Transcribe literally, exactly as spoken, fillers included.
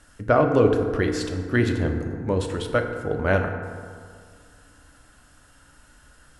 He bowed low to the priest and greeted him in the most respectful manner.